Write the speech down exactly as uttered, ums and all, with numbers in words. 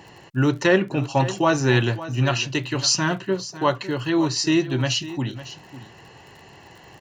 L'hôtel comprend trois ailes, d'une architecture simple, quoique rehaussée de mâchicoulis.